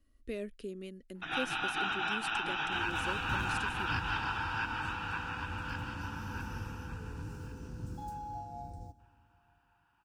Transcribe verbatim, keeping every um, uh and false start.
pair came in and Chris was introduced to Captain Wizard and Mister Flynn.